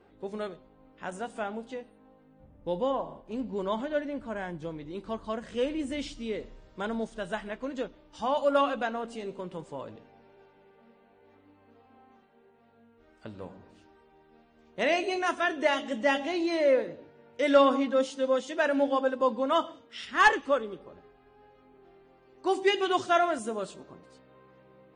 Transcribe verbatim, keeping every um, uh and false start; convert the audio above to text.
گفت اونا حضرت فرمود که بابا این گناه دارید این کار انجام میدید، این کار کار خیلی زشتیه، منو مفتضح نکنید. هؤلاء بناتی ان کنتم فاعلین. الله. یعنی اگه یک نفر دغدغه الهی داشته باشه برای مقابله با گناه هر کاری میکنه. گفت بیاید با دخترام ازدواج بکنید.